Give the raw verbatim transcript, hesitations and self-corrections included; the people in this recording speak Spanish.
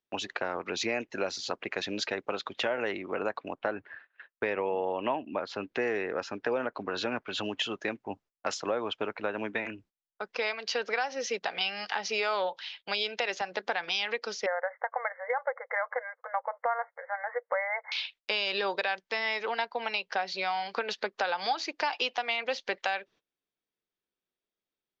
música reciente, las aplicaciones que hay para escucharla y verdad como tal. Pero no, bastante, bastante buena la conversación, aprecio mucho su tiempo. Hasta luego, espero que la haya muy bien. Ok, muchas gracias y también ha sido muy interesante para mí enriquecedora esta conversación porque creo que no, no con todas las personas se puede eh, lograr tener una comunicación con respecto a la música y también respetar